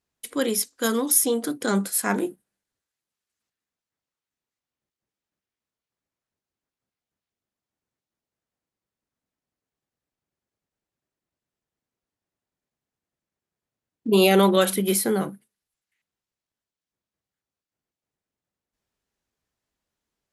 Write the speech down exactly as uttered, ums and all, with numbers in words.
Por isso, porque eu não sinto tanto, sabe? E eu não gosto disso, não.